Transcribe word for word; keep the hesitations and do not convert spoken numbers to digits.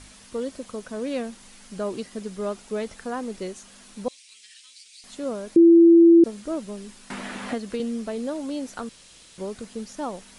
political career, though it had brought great calamities, both on the House of Stuart and of Bourbon, had been by no means unfavorable to himself.